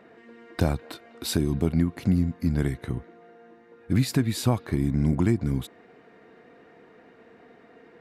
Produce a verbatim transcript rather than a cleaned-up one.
Tat se je obrnil k njim in rekel: Vi ste visoke in ugledne.